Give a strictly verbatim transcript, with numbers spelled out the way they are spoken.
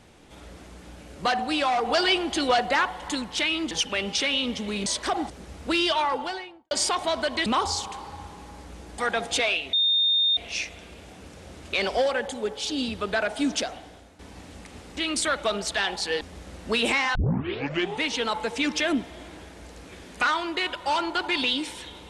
But we are willing to adapt to changes when change we come. We are willing to suffer the dismust of change in order to achieve a better future. In circumstances, we have a vision of the future founded on the belief